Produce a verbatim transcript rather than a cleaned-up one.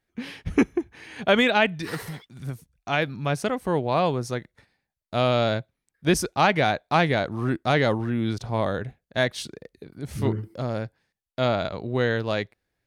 I mean, I, I my setup for a while was like, uh, this I got I got I got rused hard actually, for, mm-hmm. uh, uh, where like